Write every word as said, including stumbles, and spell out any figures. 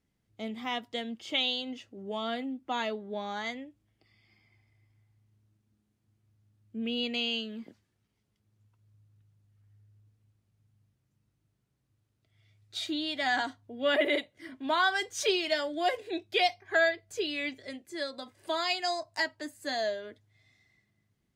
and have them change one by one, meaning Cheetah wouldn't, Mama Cheetah wouldn't get her tears until the final episode.